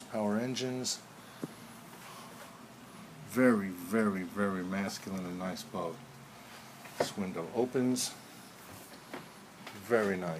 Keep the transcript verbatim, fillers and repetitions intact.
Power engines. Very, very, very masculine and nice boat. This window opens. Very nice.